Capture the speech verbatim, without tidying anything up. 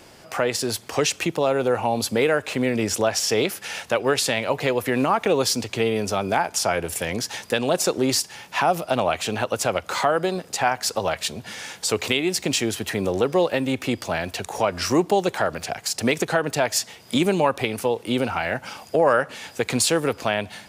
Prices pushed people out of their homes, made our communities less safe, that we're saying, okay, well, if you're not going to listen to Canadians on that side of things, then let's at least have an election. Let's have a carbon tax election so Canadians can choose between the Liberal N D P plan to quadruple the carbon tax, to make the carbon tax even more painful, even higher, or the Conservative plan